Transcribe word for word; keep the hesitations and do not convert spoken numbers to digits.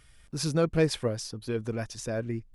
"This is no place for us," observed the latter sadly.